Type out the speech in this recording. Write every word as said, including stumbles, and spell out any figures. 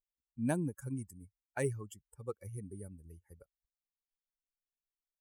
ꯅꯪꯅ ꯈꯪꯉꯤꯗꯨꯅꯤ ꯑꯩ ꯍꯧꯖꯤꯛ ꯊꯕꯛ ꯑꯍꯦꯟꯕ ꯌꯥꯝꯅ ꯂꯩ ꯍꯥꯏꯕ꯫